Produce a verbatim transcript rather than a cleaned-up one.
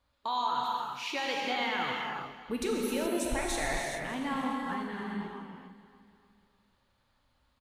Off! Shut it down! We do feel this pressure. I know, I know.